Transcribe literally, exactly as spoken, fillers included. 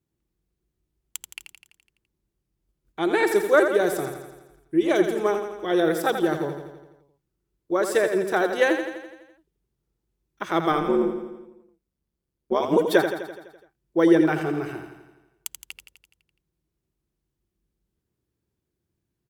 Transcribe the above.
Anɛɛsefoɔ aduasa reyɛ adwuma wɔ ayaresabea hɔ. Wɔhyɛ ntadeɛ ahabammono. Wɔn ho twa wɔyɛ nahanaha.